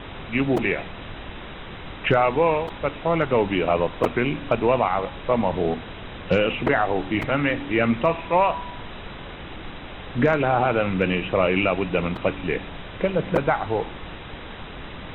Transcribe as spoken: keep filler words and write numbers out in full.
جبولها. شابو فتحوا لقوا به هذا الطفل قد وضع فمه اصبعه في فمه يمتص، قالها هذا من بني إسرائيل لا بد من قتله. قالت لا دعه